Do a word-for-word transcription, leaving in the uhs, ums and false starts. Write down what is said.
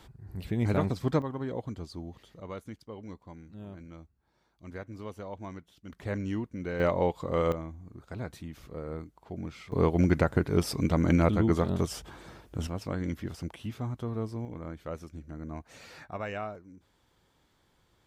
Ich will nicht ja, sagen. Doch, das wurde aber, glaube ich, auch untersucht, aber ist nichts bei rumgekommen ja. am Ende. Und wir hatten sowas ja auch mal mit, mit Cam Newton, der ja auch äh, relativ äh, komisch äh, rumgedackelt ist und am Ende hat Luke, er gesagt, ja. dass das was war irgendwie was im Kiefer hatte oder so, oder ich weiß es nicht mehr genau. Aber ja,